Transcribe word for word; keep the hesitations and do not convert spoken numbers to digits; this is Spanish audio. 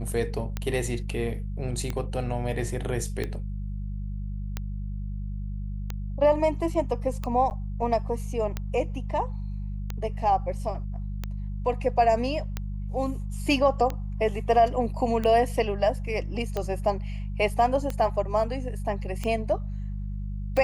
un feto, quiere decir que un cigoto no merece respeto. Realmente siento que es como una cuestión ética de cada persona, porque para mí un cigoto es literal un cúmulo de células que, listo, se están gestando, se están formando y se están creciendo,